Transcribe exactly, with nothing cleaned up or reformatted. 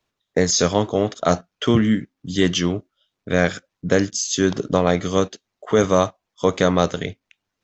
Elle se rencontre à Toluviejo vers d'altitude dans la grotte Cueva Roca Madre.